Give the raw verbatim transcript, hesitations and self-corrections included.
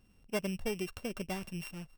Gavin pulled his cloak about himself.